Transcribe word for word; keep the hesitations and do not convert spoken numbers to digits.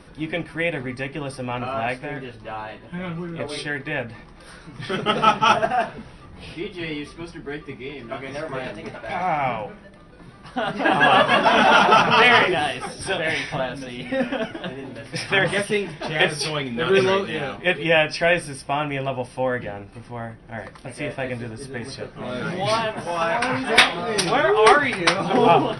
You can create a ridiculous amount of uh, lag there. Just died. It sure did. D J, you're supposed to break the game. Okay, never mind. I take it back. Ow. uh, very nice. So, very classy. I'm guessing Chad is going nuts right now. It, yeah, it tries to spawn me in level four again before. Alright, let's okay, see if I can do the spaceship. What? What? Where are you? Oh.